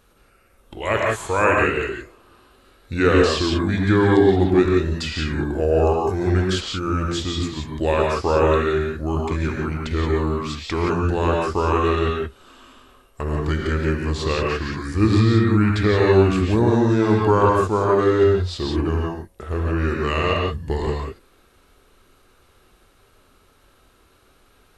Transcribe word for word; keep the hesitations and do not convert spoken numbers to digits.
Black Friday. Yeah, so we go a little bit into our own experiences with Black Friday, working at retailers during Black Friday. I don't think any of us actually visited retailers willingly on Black Friday, so we don't have any of that, but